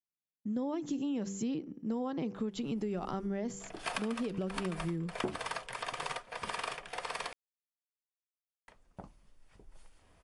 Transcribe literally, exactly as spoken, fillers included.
No one kicking your seat, no one encroaching into your armrest, no head blocking your view.